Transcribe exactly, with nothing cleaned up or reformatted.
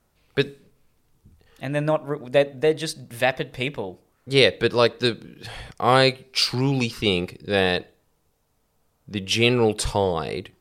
But and they're not. They're they're just vapid people. Yeah, but like the, I truly think that the general tide